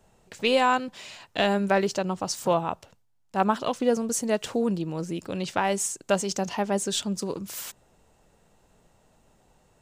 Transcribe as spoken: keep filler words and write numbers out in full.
queren, ähm, weil ich dann noch was vorhab. Da macht auch wieder so ein bisschen der Ton die Musik. Und ich weiß, dass ich dann teilweise schon so im